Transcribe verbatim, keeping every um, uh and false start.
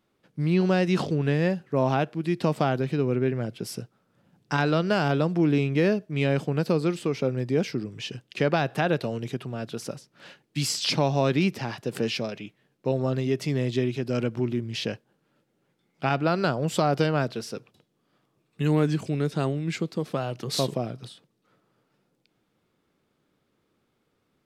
می اومدی خونه راحت بودی تا فردا که دوباره بری مدرسه. الان نه، الان بولینگه میای خونه تازه رو سوشال مدیا شروع میشه که بدتره تا اونی که تو مدرسه است. بیست و چهاری تحت فشاری به عنوان یه تینیجری که داره بولی میشه. قبلا نه، اون ساعتهای مدرسه بود. می اومدی خونه تموم میشد تا فردا تا فردا